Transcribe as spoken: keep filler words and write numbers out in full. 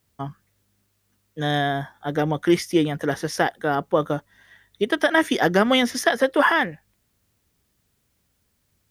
Nah, agama Kristian yang telah sesat ke apa ke. Kita tak nafi agama yang sesat satu hal.